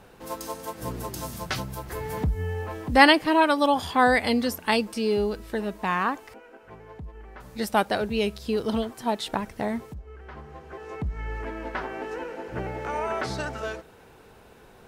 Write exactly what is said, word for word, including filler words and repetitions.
Then I cut out a little heart and just I do for the back. Just thought that would be a cute little touch back there.